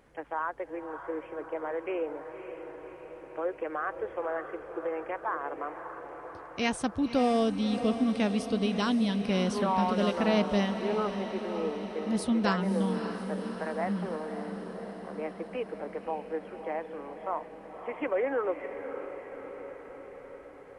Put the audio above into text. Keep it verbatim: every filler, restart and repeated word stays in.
Passate, quindi non si riusciva a chiamare bene. Poi ho chiamato, insomma, non si è visto bene anche a Parma. E ha saputo di qualcuno che ha visto dei danni, anche soltanto no, delle no, crepe? No, io non ho sentito niente. Nessun danno? Non, per, per adesso non, non abbiamo sentito, perché poi cosa è successo non lo so. Sì, sì, ma io non ho